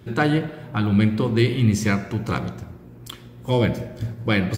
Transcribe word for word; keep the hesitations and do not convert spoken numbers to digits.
detalle al momento de iniciar tu trámite. Joven, bueno, pues